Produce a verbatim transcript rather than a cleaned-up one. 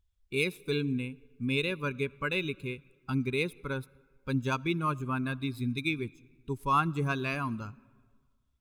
ਇਸ ਫਿਲਮ ਨੇ ਮੇਰੇ ਵਰਗੇ ਪੜ੍ਹੇ ਲਿਖੇ ਅੰਗਰੇਜ਼ ਪ੍ਰਸਤ ਪੰਜਾਬੀ ਨੌਜਵਾਨਾਂ ਦੀ ਜ਼ਿੰਦਗੀ ਵਿੱਚ ਤੂਫਾਨ ਜਿਹਾ ਲੈ ਆਉਂਦਾ.